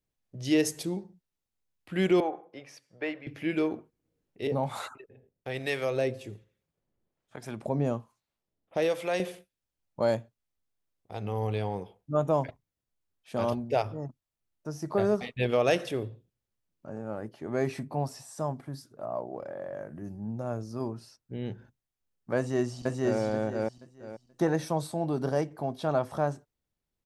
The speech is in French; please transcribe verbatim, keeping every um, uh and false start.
D S deux, Pluto X Baby Pluto et Non, I Never Liked You. je crois que c'est le premier, hein. High of Life? Ouais. Ah non, Léandre. Non, attends. Je suis un. Attends. Attends, c'est quoi les autres? I Never Liked You. Ah, avec- bah, je suis con, c'est ça en plus. Ah ouais, le Nasos. Hmm. Vas-y, vas-y, vas-y, vas-y, vas-y, vas-y, vas-y. Quelle chanson de Drake contient la phrase